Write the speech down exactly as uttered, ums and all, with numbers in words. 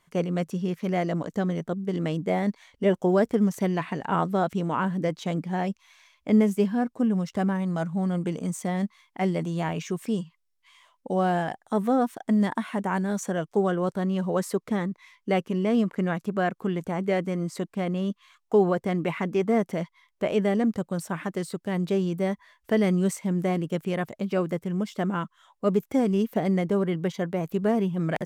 كلمته خلال مؤتمر طب الميدان للقوات المسلحة الأعضاء في معاهدة شنغهاي إن ازدهار كل مجتمع مرهون بالإنسان الذي يعيش فيه. وأضاف أن أحد عناصر القوى الوطنية هو السكان، لكن لا يمكن اعتبار كل تعداد سكاني قوة بحد ذاته، فإذا لم تكن صحة السكان جيدة فلن يسهم ذلك في رفع جودة المجتمع، وبالتالي فإن دور البشر باعتبارهم رأس